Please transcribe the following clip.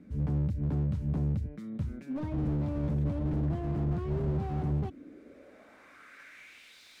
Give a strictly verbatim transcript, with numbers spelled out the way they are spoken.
One more finger, one more finger.